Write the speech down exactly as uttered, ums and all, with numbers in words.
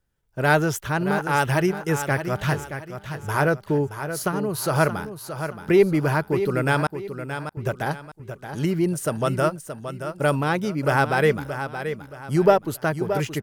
राजस्थानमा आधारित यसका कथाले भारतको सानो सहरमा प्रेम विवाहको तुलनामा दता लिभ इन सम्बन्ध र मागी विवाह बारेमा युवा पुस्ताको दृष्टिकोण